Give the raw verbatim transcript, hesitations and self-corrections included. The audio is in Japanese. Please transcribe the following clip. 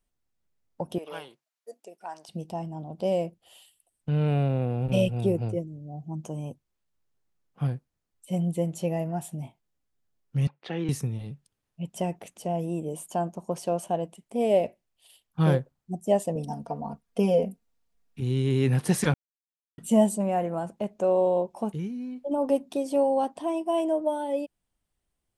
お給料はい。っていう感じみたいなので、うーん、うん永久っうんうん。ていうのも本当にはい。全然違いますね。めっちゃいいですね。めちゃくちゃいいです。ちゃんと保証されてて、で、はい。夏休みなんかもあって、えー、夏休みは、夏休みあります。えっと、こっちえー、の劇場は大概の場合、